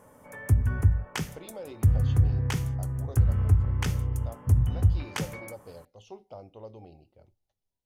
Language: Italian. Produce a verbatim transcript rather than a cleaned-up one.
Prima dei rifacimenti a cura della confraternita, la chiesa veniva aperta soltanto la domenica.